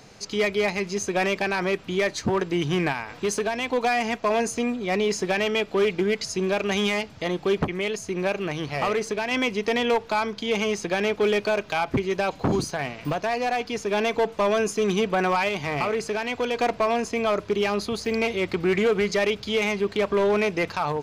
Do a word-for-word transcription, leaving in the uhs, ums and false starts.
किया गया है, जिस गाने का नाम है पिया छोड़ दी ही ना। इस गाने को गाए हैं पवन सिंह, यानी इस गाने में कोई ड्यूट सिंगर नहीं है, यानी कोई फीमेल सिंगर नहीं है। और इस गाने में जितने लोग काम किए हैं इस गाने को लेकर काफी ज्यादा खुश हैं। बताया जा रहा है कि इस गाने को पवन सिंह ही बनवाए हैं। और इस गाने को लेकर पवन सिंह और प्रियांशु सिंह ने एक वीडियो भी जारी किए हैं, जो कि आप लोगों ने देखा होगा।